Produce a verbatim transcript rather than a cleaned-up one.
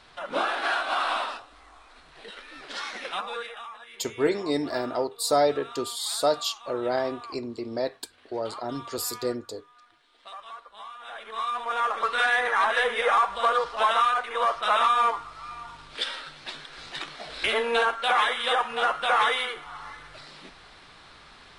To bring in an outsider to such a rank in the Met was unprecedented.